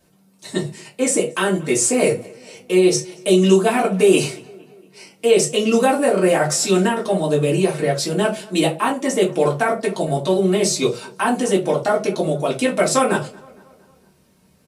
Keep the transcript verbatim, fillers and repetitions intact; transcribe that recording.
Ese anteced es en lugar de, es en lugar de reaccionar como deberías reaccionar. Mira, antes de portarte como todo un necio, antes de portarte como cualquier persona,